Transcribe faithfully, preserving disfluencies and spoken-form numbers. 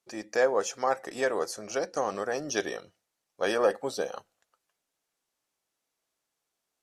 Sūtīt tēvoča Marka ieroci un žetonu reindžeriem, lai ieliek muzejā.